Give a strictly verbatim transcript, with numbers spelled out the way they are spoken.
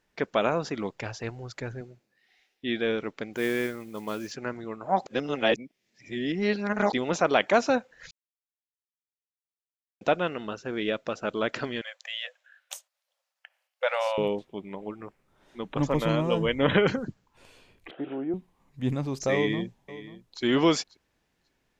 que parados y lo que hacemos, ¿qué hacemos? Y de repente nomás dice un amigo, no, denme una... Sí, fuimos a la casa. La ventana nomás se veía pasar la camionetilla. Pero, pues no, no, no pasó, no pasó nada, nada, lo bueno. ¿Qué rollo? Bien asustado, sí, ¿no? Sí, sí, pues